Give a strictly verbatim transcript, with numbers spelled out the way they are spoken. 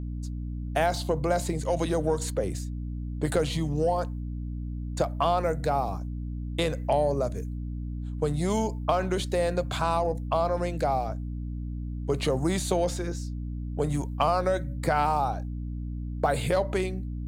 Ask for blessings over your workspace because you want to honor God in all of it. When you understand the power of honoring God with your resources, when you honor God by helping